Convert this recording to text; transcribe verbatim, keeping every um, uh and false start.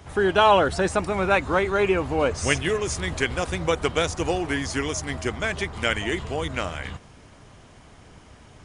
For your dollar, say something with that great radio voice. When you're listening to nothing but the best of oldies, you're listening to Magic ninety-eight point nine.